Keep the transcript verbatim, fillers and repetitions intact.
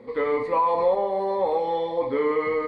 flamande.